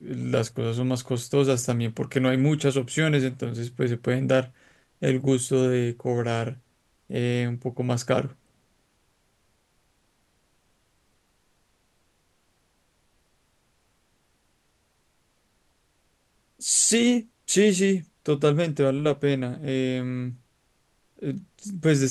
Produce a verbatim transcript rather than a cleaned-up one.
las cosas son más costosas también porque no hay muchas opciones, entonces pues se pueden dar el gusto de cobrar eh, un poco más caro. Sí, sí, sí, totalmente vale la pena. Em, eh, pues